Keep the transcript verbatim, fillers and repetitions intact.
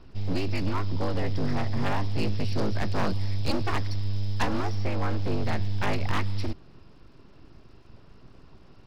We did not go there to ha harass the officials at all. In fact, I must say one thing, that I actually